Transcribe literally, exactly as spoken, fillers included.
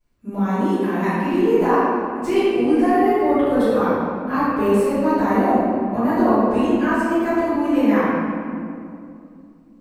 ᱢᱟᱹᱞᱤ ᱟᱲᱟᱜ ᱜᱤᱰᱤ ᱞᱮᱫᱟ ᱡᱮ ᱩᱞ ᱫᱟᱨᱮ ᱨᱮ ᱯᱚᱴᱠᱚᱡᱚᱜᱼᱟ ᱟᱨ ᱯᱮ ᱥᱮᱨᱢᱟ ᱛᱟᱭᱚᱢ ᱚᱱᱟ ᱫᱚ ᱵᱤᱱ ᱟᱸᱥ ᱞᱮᱠᱟᱛᱮ ᱦᱩᱭ ᱞᱮᱱᱟ ᱾